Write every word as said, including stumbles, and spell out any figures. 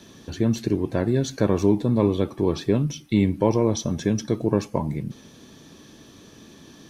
Obligacions tributàries que resulten de les actuacions i imposa les sancions que corresponguin.